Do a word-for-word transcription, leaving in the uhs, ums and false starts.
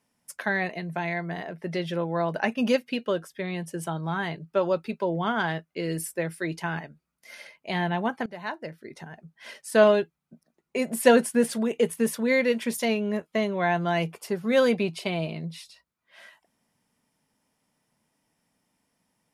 current environment of the digital world. I can give people experiences online, but what people want is their free time. And I want them to have their free time. So it, so it's this, it's this weird, interesting thing where I'm like, to really be changed,